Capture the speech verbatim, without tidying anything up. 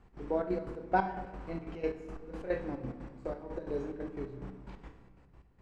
The body of the bat indicates the fret number. So I hope that doesn't confuse you.